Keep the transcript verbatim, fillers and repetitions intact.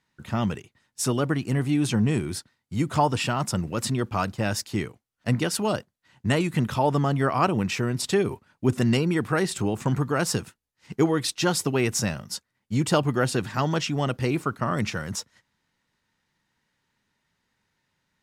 comedy, celebrity interviews, or news, you call the shots on what's in your podcast queue. And guess what? Now you can call them on your auto insurance too, with the Name Your Price tool from Progressive. It works just the way it sounds. You tell Progressive how much you want to pay for car insurance.